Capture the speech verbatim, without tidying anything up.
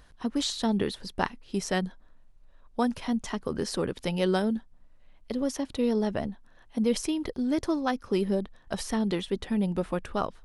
"I wish Saunders was back," he said. "One can't tackle this sort of thing alone." It was after eleven, and there seemed little likelihood of Saunders returning before twelve.